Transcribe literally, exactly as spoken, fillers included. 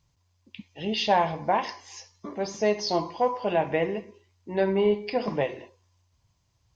Richard Bartz possède son propre label nommé Curbel.